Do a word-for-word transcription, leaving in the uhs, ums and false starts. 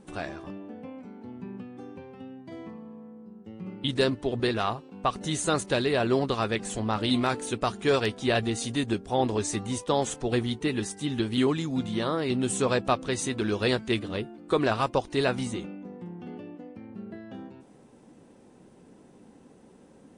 frère. Idem pour Bella, partie s'installer à Londres avec son mari Max Parker et qui a décidé de prendre ses distances pour éviter le style de vie hollywoodien et ne serait pas pressée de le réintégrer, comme l'a rapporté La Visée.